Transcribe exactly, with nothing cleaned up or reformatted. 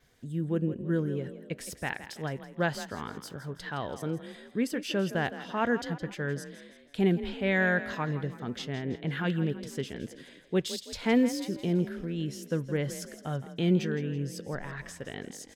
you wouldn't really expect, like restaurants or hotels. And research shows that hotter temperatures can impair cognitive function and how you make decisions, which tends to increase the risk of injuries or accidents.